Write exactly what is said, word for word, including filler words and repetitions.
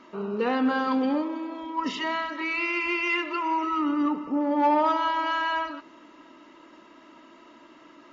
علمه شديد القوى